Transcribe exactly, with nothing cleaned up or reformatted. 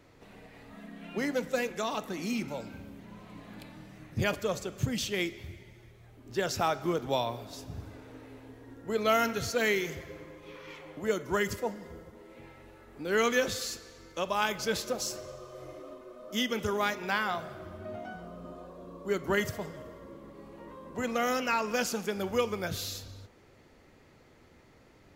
We even thank God for evil. It helped us to appreciate just how good it was. We learned to say we are grateful in the earliest of our existence, even to right now. We are grateful. We learned our lessons in the wilderness.